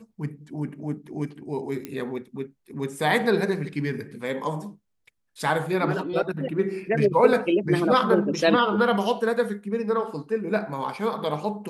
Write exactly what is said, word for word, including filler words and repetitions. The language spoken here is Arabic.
وت وت وت وت وت يعني وت وت وتساعدنا للهدف الكبير ده. انت فاهم قصدي؟ مش عارف ليه انا ما بحط انا الهدف الكبير. زي مش ما بقول لك اتكلمنا مش هنا في معنى مش معنى ان تسلسل. انا بحط الهدف الكبير ان انا وصلت له، لا، ما هو عشان اقدر احط